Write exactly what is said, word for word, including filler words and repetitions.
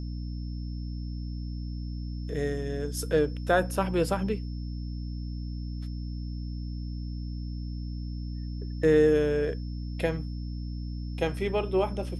آه، س- آه، بتاعت صاحبي يا صاحبي. آه، كان كان في برضو واحدة في